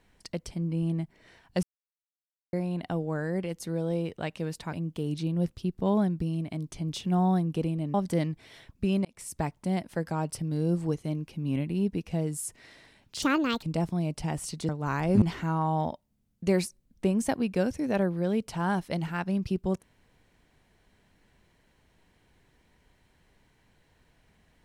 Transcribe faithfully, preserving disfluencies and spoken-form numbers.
attending a hearing a word. It's really like it was talking engaging with people and being intentional and getting involved and being expectant for God to move within community, because Chad and I can definitely attest to just our lives and how there's things that we go through that are really tough, and having people